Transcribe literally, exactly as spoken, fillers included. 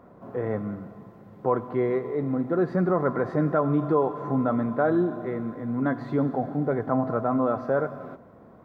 Eh, porque el monitor de centros representa un hito fundamental en, en una acción conjunta que estamos tratando de hacer